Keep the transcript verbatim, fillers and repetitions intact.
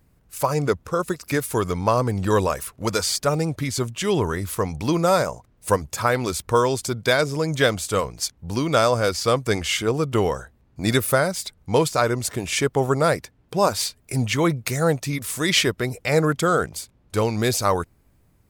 Find the perfect gift for the mom in your life with a stunning piece of jewelry from Blue Nile. From timeless pearls to dazzling gemstones, Blue Nile has something she'll adore. Need it fast? Most items can ship overnight. Plus, enjoy guaranteed free shipping and returns. Don't miss our